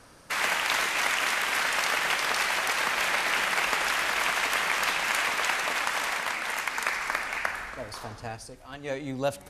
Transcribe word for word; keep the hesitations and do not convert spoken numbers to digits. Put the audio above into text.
That was fantastic. Anya, you left